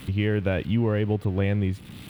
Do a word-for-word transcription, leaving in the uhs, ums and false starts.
here that you were able to land these